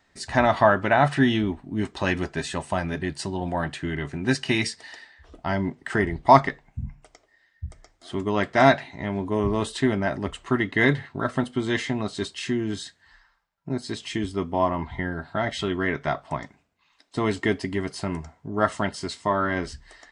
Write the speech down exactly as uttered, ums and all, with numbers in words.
It's kind of hard, but after you, you've played with this, you'll find that it's a little more intuitive. In this case, I'm creating pocket. So we'll go like that, and we'll go to those two, and that looks pretty good. Reference position, let's just choose, let's just choose the bottom here, or actually right at that point. It's always good to give it some reference as far as